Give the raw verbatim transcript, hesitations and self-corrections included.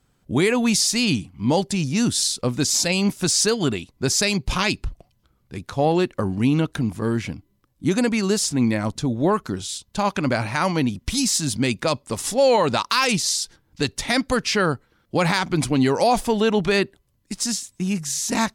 Where do we see multi-use of the same facility, the same pipe? They call it arena conversion. You're going to be listening now to workers talking about how many pieces make up the floor, the ice, the temperature, what happens when you're off a little bit. It's just the exact